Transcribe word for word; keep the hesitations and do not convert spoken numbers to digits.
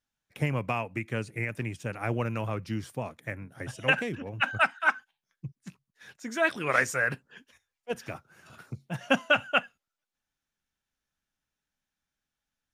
came about because Anthony said, I want to know how Jews fuck. And I said, okay, well. That's exactly what I said. Let's go.